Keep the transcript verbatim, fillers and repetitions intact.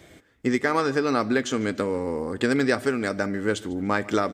Ειδικά άμα δεν θέλω να μπλέξω με το... και δεν με ενδιαφέρουν οι ανταμοιβές του MyClub